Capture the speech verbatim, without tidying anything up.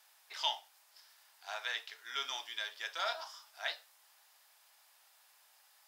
écran avec le nom du navigateur. Ouais.